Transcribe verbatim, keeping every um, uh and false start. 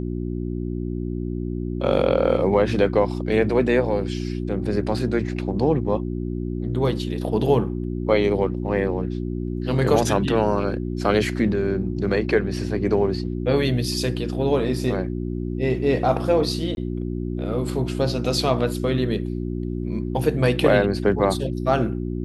Euh, ouais, je suis d'accord. Et Dwight, d'ailleurs, euh, je- ça me faisait penser, Dwight, tu le trouves drôle ou pas? Dwight, il est trop drôle. Ouais, il est drôle. Ouais, il est drôle. Non, mais Mais quand je bon, te c'est un peu dis. un, c'est un lèche-cul de, de Michael, mais c'est ça qui est drôle aussi. Bah oui, mais c'est ça qui est trop drôle. Et, c'est... Ouais. et, et après aussi, il faut que je fasse attention à pas te spoiler, mais en fait, Michael, il Ouais, est mais spoil trop pas. central